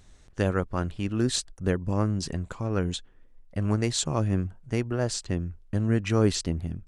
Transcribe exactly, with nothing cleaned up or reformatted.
Thereupon he loosed their bonds and collars, and when they saw him, they blessed him and rejoiced in him.